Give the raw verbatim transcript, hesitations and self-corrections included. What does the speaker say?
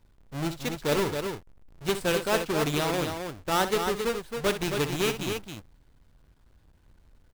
निश्चित करो जे सड़कां चौड़ियां होण तां जे तुस बड्डी गड्डियें गी